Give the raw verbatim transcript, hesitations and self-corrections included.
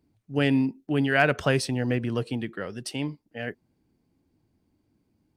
when when you're at a place and you're maybe looking to grow the team,